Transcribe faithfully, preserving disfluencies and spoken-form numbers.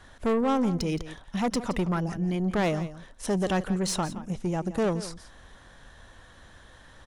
For a while indeed I had to copy my Latin in Braille, so that I could recite with the other girls.